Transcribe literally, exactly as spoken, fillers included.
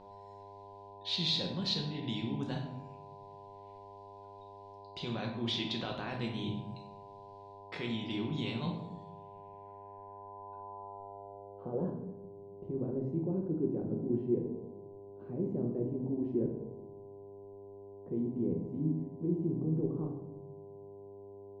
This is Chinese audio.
是什么生日礼物呢？听完故事知道答案的你，可以留言哦。好了，听完了西瓜哥哥讲的故事，还想再听故事？可以点击微信公众号